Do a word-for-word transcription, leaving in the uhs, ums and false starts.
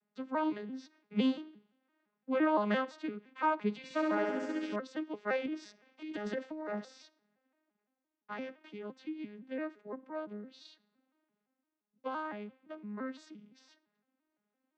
The Romans, me. What it all amounts to, how could you summarize this in a short, simple phrase? He does it for us. I appeal to you, therefore, brothers, by the mercies